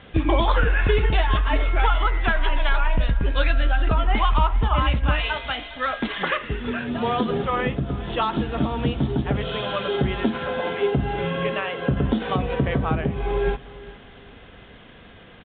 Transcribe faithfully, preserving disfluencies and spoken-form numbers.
Yeah, I tried. What was our announcement? Look at this. This is what also I bite up my throat. Moral of the story: Josh is a homie. Every single one of the readers is a homie. Good night. Long live Harry Potter.